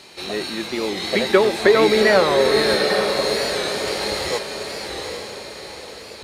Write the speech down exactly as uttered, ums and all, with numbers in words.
You the old beat don't fail me now. Yeah.